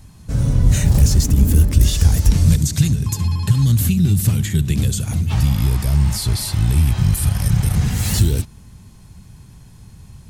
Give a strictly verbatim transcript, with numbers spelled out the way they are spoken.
Es ist die Wirklichkeit. Wenn's klingelt, kann man viele falsche Dinge sagen, die ihr ganzes Leben verändern. Zur